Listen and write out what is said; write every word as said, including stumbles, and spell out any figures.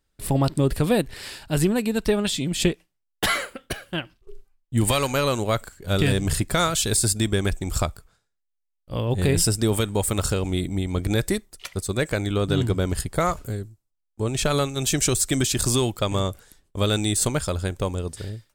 פורמט מאוד כבד. אז אם נגיד אתם אנשים ש... יובל אומר לנו רק על מחיקה ש-אס אס די באמת נמחק. אוקיי. אס אס די עובד באופן אחר ממגנטית, אתה צודק, אני לא יודע לגבי המחיקה. בואו נשאל אנשים שעוסקים בשחזור כמה, אבל אני סומך עליכם, אתה אומר את זה.